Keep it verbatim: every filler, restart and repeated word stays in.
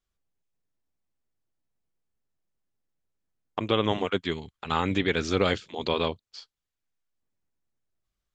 الحمد لله ان هم اوريدي انا عندي بينزلوا اي في الموضوع دوت.